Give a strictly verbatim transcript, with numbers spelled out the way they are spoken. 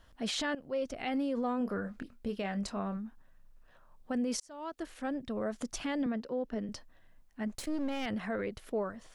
"I shan't wait any longer," be- began Tom, when they saw the front door of the tenement opened, and two men hurried forth.